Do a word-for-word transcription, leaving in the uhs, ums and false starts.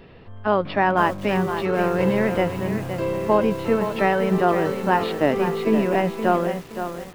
Ultralight beam duo in iridescent, forty-two Australian dollars slash thirty-two U S dollars.